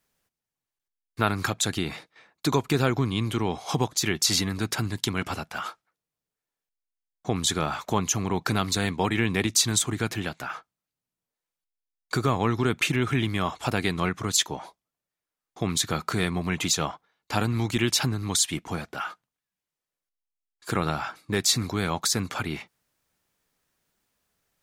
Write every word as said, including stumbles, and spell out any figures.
나는 갑자기 뜨겁게 달군 인두로 허벅지를 지지는 듯한 느낌을 받았다. 홈즈가 권총으로 그 남자의 머리를 내리치는 소리가 들렸다. 그가 얼굴에 피를 흘리며 바닥에 널브러지고 홈즈가 그의 몸을 뒤져 다른 무기를 찾는 모습이 보였다. 그러다 내 친구의 억센 팔이